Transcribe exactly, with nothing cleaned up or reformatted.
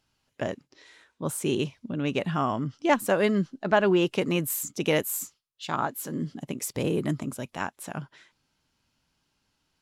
but we'll see when we get home. Yeah, so in about a week, it needs to get its shots and I think spayed and things like that. So